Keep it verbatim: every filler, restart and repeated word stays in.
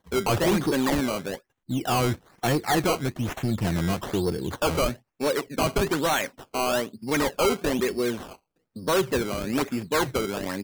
I think the name of it. Yeah, I, I got Mickey's Toontown. I'm not sure what it was called. Okay. Well, it, I think you're right. Uh, when it opened, it was Birthday Land, Mickey's Birthday Land.